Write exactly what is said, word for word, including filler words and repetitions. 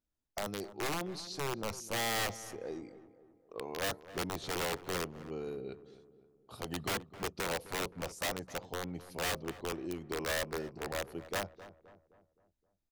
הנאום שנשא, רק למי שלא עוקב, חגיגות מטורפות, מסע ניצחון נפרד בכל עיר גדולה בדרום אפריקה.